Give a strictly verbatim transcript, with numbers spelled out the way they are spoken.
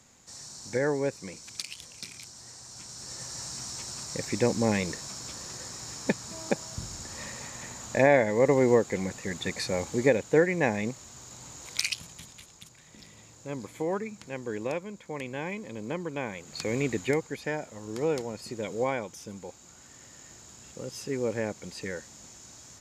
Bear with me, if you don't mind. Alright, what are we working with here, Jigsaw? We got a thirty-nine, number forty, number eleven, twenty-nine, and a number nine. So we need the Joker's hat, or we really want to see that wild symbol. So let's see what happens here.